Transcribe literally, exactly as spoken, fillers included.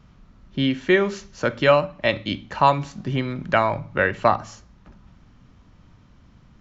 he feels secure and it calms him down very fast